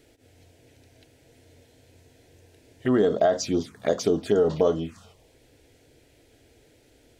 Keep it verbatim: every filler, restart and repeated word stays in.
Here we have Axios Exoterra Buggy.